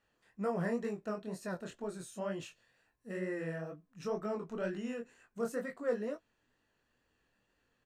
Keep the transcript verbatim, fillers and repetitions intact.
não rendem tanto em certas posições é, jogando por ali. Você vê que o elenco